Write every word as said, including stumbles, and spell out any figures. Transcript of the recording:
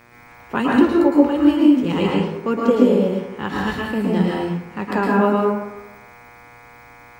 Faint o gwpaneidiau o de a chacennau a gafodd